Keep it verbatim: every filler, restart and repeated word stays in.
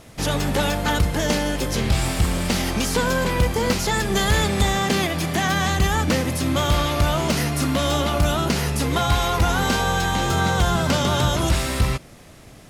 좀 덜 아프겠지 미소를 되찾는 나를 기다려 Maybe tomorrow, tomorrow, tomorrow